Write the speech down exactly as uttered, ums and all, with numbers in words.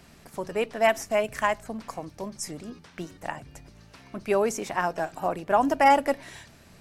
von der Wettbewerbsfähigkeit vom Kanton Zürich beiträgt. Und bei uns ist auch der Harry Brandenberger,